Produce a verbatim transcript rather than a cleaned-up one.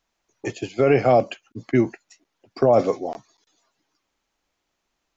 It is very hard to compute the private one.